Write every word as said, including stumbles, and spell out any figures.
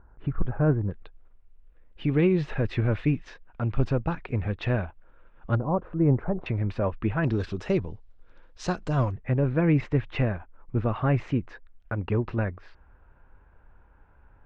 He put hers in it. He raised her to her feet and put her back in her chair, and artfully entrenching himself behind a little table, sat down in a very stiff chair with a high seat and gilt legs.